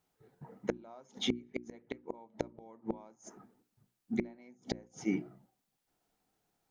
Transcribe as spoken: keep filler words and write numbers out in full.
The last chief executive of the board was Glenys Stacey.